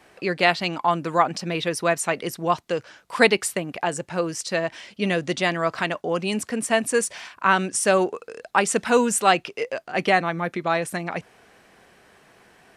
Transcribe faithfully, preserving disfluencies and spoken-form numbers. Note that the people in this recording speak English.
you're getting on the Rotten Tomatoes website is what the critics think, as opposed to, you know, the general kind of audience consensus. Um, so I suppose, like, again, I might be biased saying I